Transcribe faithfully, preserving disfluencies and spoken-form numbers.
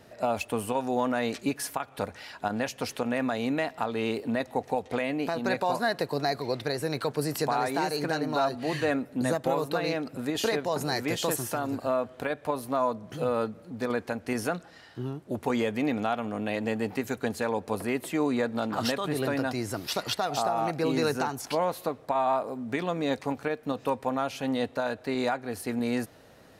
što zovu onaj X faktor. Nešto što nema ime, ali neko ko pleni... Pa prepoznajete kod nekog od predstavnika opozicije, da li starijih, da li mlađih? Pa iskren da budem, ne poznajem. Više sam prepoznao diletantizam u pojedinim, naravno, ne identifikujem celu opoziciju. Jedna nepristojna... A što diletantizam? Šta vam je bilo diletantski? Pa bilo mi je konkretno to ponašanje, ti agresivni iz...